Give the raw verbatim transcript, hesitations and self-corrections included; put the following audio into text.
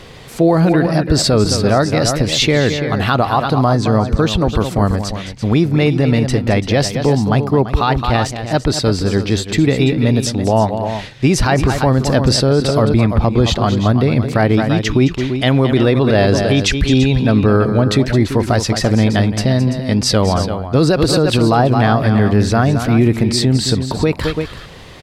four hundred episodes that our guests have shared on how to optimize their own personal performance, and we've made them into digestible micro podcast episodes that are just two to eight minutes long. These high performance episodes are being published on Monday and Friday each week, and will be labeled as H P number one two three four five six seven eight nine ten and so on. Those episodes are live now, and they're designed for you to consume some quick